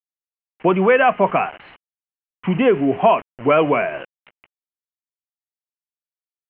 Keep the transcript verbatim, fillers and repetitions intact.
For the weather forecast, today go hot well well.